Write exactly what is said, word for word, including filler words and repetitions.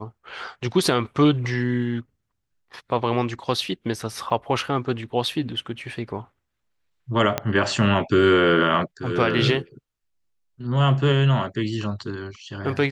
Du coup, c'est un peu du, pas vraiment du CrossFit, mais ça se rapprocherait un peu du CrossFit de ce que tu fais, quoi. Voilà, une version un peu, euh, un peu, Un peu euh, allégé. ouais, un peu, non, un peu exigeante, euh, je dirais. Un peu